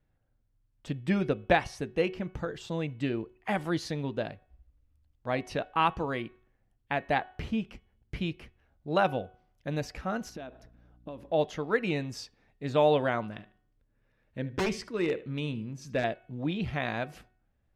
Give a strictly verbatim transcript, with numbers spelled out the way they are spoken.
to do the best that they can personally do every single day, right? To operate at that peak, peak level. And this concept of Ultraridians is all around that. And basically it means that we have